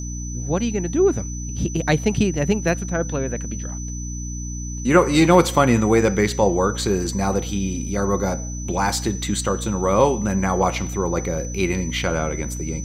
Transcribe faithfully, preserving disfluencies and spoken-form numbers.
what are you going to do with him? He, I think he. I think that's the type of player that could be dropped. You know, you know what's funny in the way that baseball works is now that he Yarbrough got blasted two starts in a row, and then now watch him throw like a eight inning shutout against the Yankees.